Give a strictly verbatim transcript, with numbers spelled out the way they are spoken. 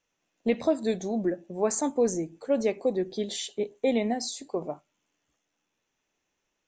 L'épreuve de double voit s'imposer Claudia Kohde-Kilsch et Helena Suková.